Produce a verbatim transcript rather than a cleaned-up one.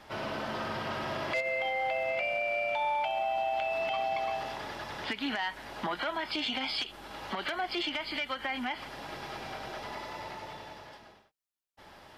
次は元町東、元町東でございます。